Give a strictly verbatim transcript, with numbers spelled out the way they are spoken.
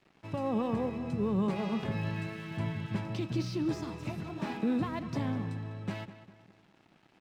Oh, kick your shoes off, lie down.